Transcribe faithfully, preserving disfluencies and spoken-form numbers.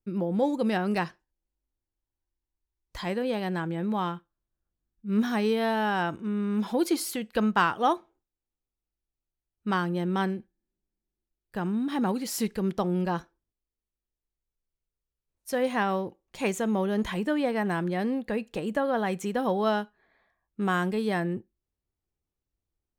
毛毛咁樣噶。睇到嘢嘅男人話：唔係啊，嗯，好似雪咁白咯。盲人問：咁係咪好似雪咁凍噶？最後，其實無論睇到嘢嘅男人舉幾多個例子都好啊，盲嘅人